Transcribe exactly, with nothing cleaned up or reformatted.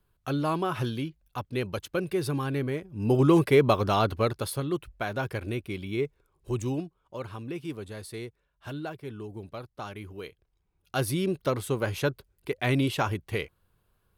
علامہ Hilli اپنے بچپن کے زمانے میں مغلوں کے بغداد پر تسلط پیدا کرنے کے لیے ہجوم اور حملے کی وجہ سے حلّہ کے لوگوں پر طاری ہوئے، عظیم ترس و وحشت کے عینی شاہد تھے۔